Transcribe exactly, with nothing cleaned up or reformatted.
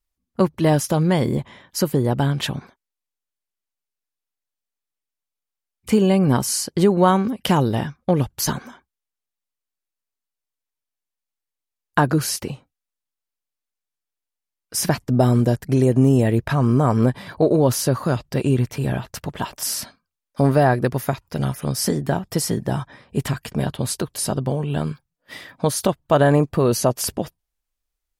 Uppläst av mig, Sofia Berntsson. Tillägnas Johan, Kalle och Loppsan. Augusti. Svettbandet gled ner i pannan och Åse skötte irriterat på plats. Hon vägde på fötterna från sida till sida i takt med att hon studsade bollen. Hon stoppade en impuls att spotta